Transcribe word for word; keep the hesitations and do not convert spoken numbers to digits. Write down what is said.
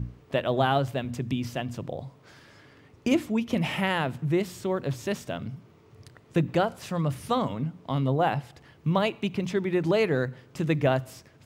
that allows them to be sensible. If we can have this sort of system, the guts from a phone on the left might be contributed later to the guts